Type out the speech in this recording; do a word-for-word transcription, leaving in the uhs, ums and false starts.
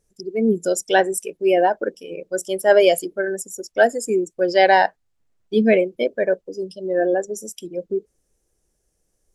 de mis dos clases que fui a dar, porque pues quién sabe, y así fueron esas dos clases y después ya era diferente, pero pues en general las veces que yo fui